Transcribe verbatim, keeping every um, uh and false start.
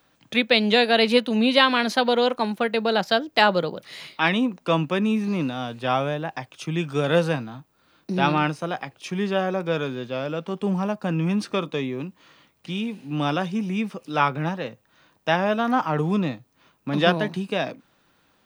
Trip enjoy करायची आहे तुम्ही ज्या माणसाबरोबर कम्फर्टेबल असाल त्याबरोबर. आणि कंपनीजनी ना ज्या वेळेला ऍक्च्युली गरज आहे ना त्या हम्म. माणसाला ऍक्च्युली ज्या वेळेला गरज आहे ज्या वेळेला तो तुम्हाला कन्व्हिन्स करतो येऊन की मला ही लीव्ह लागणार आहे त्यावेळेला ना अडवू नये. म्हणजे आता हो ठीक आहे